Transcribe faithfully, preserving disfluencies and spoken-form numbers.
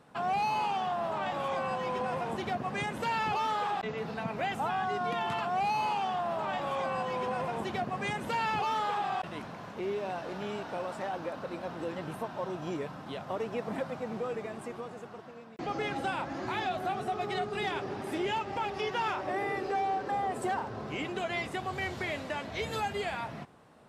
sekali kita saksikan pemirsa. Ini tendangan Reza Aditya. Baik sekali kita saksikan pemirsa. Iya, ini kalau saya agak teringat golnya Divock Origi ya. Iya. Origi pernah bikin gol dengan situasi seperti ini. Pemirsa, ayo sama-sama kita teriak. Siapa kita? Indonesia. Indonesia memimpin dan inilah dia